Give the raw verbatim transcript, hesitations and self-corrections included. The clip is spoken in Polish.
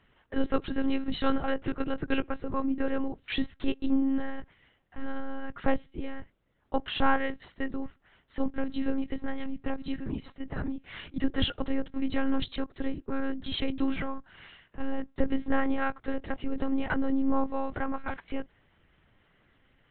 został przeze mnie wymyślony, ale tylko dlatego, że pasował mi do rymu. Wszystkie inne e, kwestie, obszary wstydów są prawdziwymi wyznaniami, prawdziwymi wstydami. I to też o tej odpowiedzialności, o której e, dzisiaj dużo, e, te wyznania, które trafiły do mnie anonimowo w ramach akcji